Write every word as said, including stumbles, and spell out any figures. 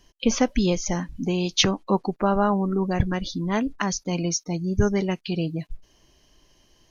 Esa pieza, de hecho, ocupaba un lugar marginal hasta el estallido de la querella.